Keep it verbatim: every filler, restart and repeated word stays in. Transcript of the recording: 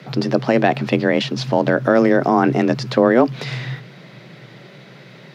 into the playback configurations folder earlier on in the tutorial.